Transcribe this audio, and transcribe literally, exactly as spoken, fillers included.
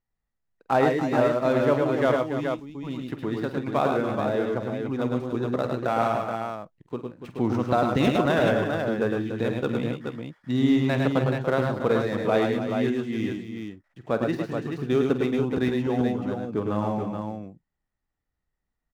Aí, assim, eu, eu já, eu já fui, já fui, tipo, isso é tudo padrão, né? Eu já fui incluindo algumas coisas pra tentar, tipo, juntar tempo, né? Atividade de tempo também, também. E nessa parte de recuperação, por exemplo, aí dias de, de quadríceps, eu também deu treino de ombro, né? Que eu não, eu não,